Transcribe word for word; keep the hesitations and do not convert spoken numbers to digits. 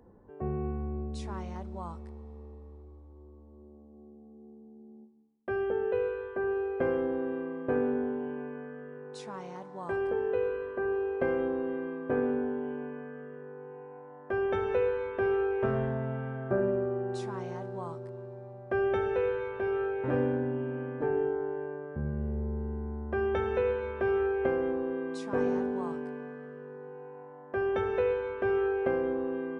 Triad walk. Triad walk. Triad walk. Triad walk.